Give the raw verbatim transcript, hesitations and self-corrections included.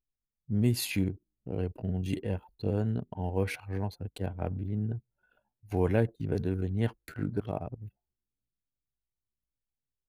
Messieurs, répondit Ayrton en rechargeant sa carabine, voilà qui va devenir plus grave.